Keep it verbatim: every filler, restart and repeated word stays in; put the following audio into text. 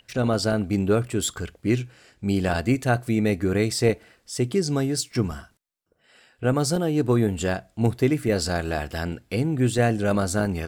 Ramazan bin dört yüz kırk bir, miladi takvime göre ise sekiz Mayıs Cuma. Ramazan ayı boyunca muhtelif yazarlardan en güzel Ramazan